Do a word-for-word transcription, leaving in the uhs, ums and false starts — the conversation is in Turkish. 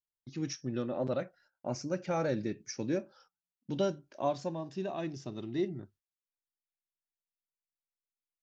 iki buçuk milyonu alarak aslında kar elde etmiş oluyor. Bu da arsa mantığıyla aynı sanırım, değil mi?